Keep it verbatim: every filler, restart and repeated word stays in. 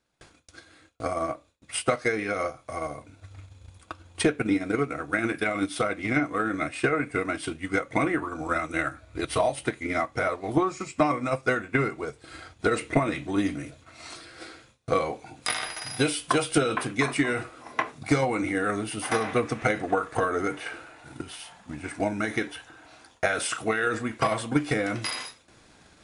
uh, stuck a uh, uh, tip in the end of it, and I ran it down inside the antler, and I showed it to him. I said, you've got plenty of room around there. It's all sticking out pad. Well, there's just not enough there to do it with. There's plenty, believe me. So, just, just to, to get you going here, this is the, the, the paperwork part of it. Just, we just want to make it as square as we possibly can.